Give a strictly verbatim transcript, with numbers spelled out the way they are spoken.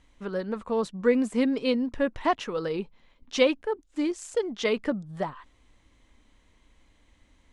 Evelyn, of course, brings him in perpetually. Jacob this and Jacob that.